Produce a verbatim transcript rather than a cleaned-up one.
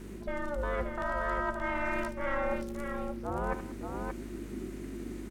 To my father's house, house, house, house.